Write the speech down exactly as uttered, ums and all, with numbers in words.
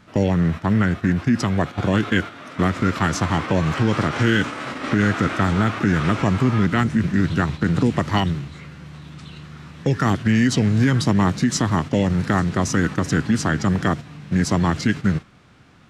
กรณ์ทั้งในพื้นที่จังหวัดร้อยเอ็ดและเครือข่ายสหกรณ์ทั่วประเทศเพื่อให้เกิดการแลกเปลี่ยนและความร่วมมือด้านอื่นๆอย่างเป็นรูปธรรมโอกาสนี้ทรงเยี่ยมสมาชิกสหกรณ์การเกษตรเกษตรวิสัยจำกัดมีสมาชิกหนึ่ง